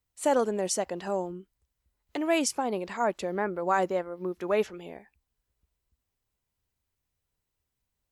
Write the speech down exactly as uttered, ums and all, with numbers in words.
settled in their second home, and Ray's finding it hard to remember why they ever moved away from here.